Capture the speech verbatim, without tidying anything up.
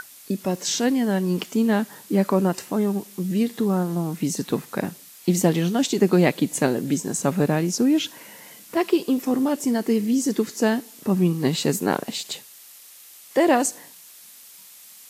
i patrzenie na LinkedIna jako na Twoją wirtualną wizytówkę. I w zależności tego, jaki cel biznesowy realizujesz, takie informacje na tej wizytówce powinny się znaleźć. Teraz